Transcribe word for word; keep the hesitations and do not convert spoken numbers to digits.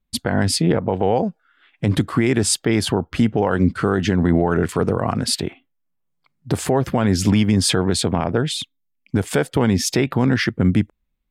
transparency above all, and to create a space where people are encouraged and rewarded for their honesty. The fourth one is leave in service of others. The fifth one is take ownership and be